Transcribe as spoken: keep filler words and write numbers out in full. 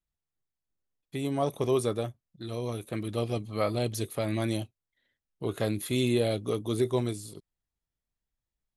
في ماركو روزا ده اللي هو كان بيدرب لايبزيج في ألمانيا، وكان في جو- جوزيه جوميز.